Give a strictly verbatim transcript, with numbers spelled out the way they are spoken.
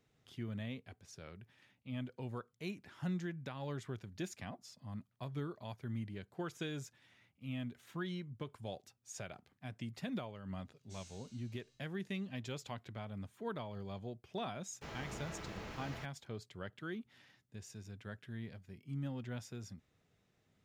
Q and A episode, and over eight hundred dollars worth of discounts on other Author Media courses, and free Book Vault setup. At the ten dollars a month level, you get everything I just talked about in the four dollars level, plus access to the podcast host directory. This is a directory of the email addresses and